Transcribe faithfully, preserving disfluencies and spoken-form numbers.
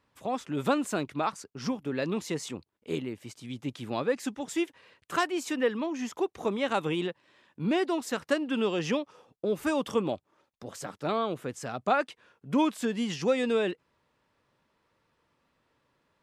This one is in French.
France le vingt-cinq mars, jour de l'Annonciation. Et les festivités qui vont avec se poursuivent traditionnellement jusqu'au premier avril. Mais dans certaines de nos régions, on fait autrement. Pour certains, on fête ça à Pâques, d'autres se disent Joyeux Noël